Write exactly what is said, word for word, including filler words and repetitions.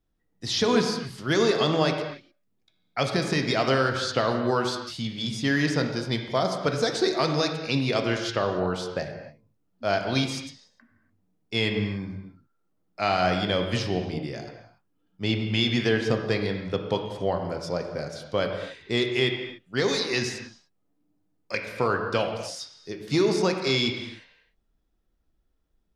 The show is really unlike, I was going to say the other Star Wars T V series on Disney Plus, but it's actually unlike any other Star Wars thing, uh, at least in, uh, you know, visual media. Maybe, maybe there's something in the book form that's like this, but it, it really is like for adults. It feels like a